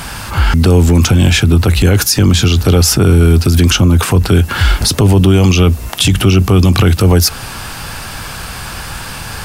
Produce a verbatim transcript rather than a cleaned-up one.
do włączenia się do takiej akcji. Myślę, że teraz te zwiększone kwoty spowodują, że ci, którzy będą projektować